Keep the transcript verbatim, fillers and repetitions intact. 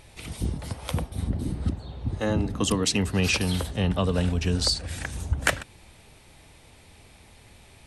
And it goes over some information in other languages.